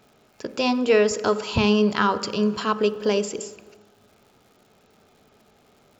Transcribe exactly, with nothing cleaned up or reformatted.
The dangers of hanging out in public places.